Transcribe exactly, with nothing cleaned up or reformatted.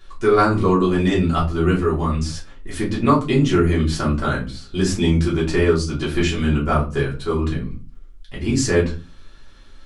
The landlord of an inn up the river once, if it did not injure him sometimes, listening to the tales that the fishermen about there told him. And he said,